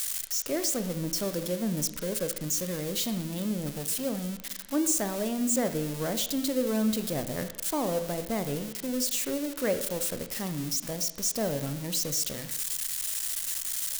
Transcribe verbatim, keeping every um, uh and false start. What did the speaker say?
Scarcely had Matilda given this proof of consideration and amiable feeling, when Sally and Zebby rushed into the room together, followed by Betty, who was truly grateful for the kindness thus bestowed on her sister.